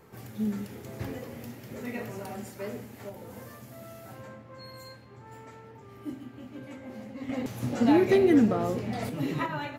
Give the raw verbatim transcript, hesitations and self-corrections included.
Mm. What are you thinking about?